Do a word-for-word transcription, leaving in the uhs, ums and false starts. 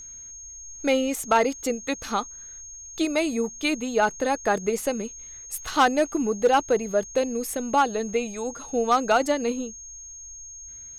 ਮੈਂ ਇਸ ਬਾਰੇ ਚਿੰਤਤ ਹਾਂ ਕੀ ਮੈਂ ਯੂਕੇ ਦੀ ਯਾਤਰਾ ਕਰਦੇ ਸਮੇਂ ਸਥਾਨਕ ਮੁਦਰਾ ਪਰਿਵਰਤਨ ਨੂੰ ਸੰਭਾਲਣ ਦੇ ਯੋਗ ਹੋਵਾਂਗਾ ਜਾਂ ਨਹੀਂ।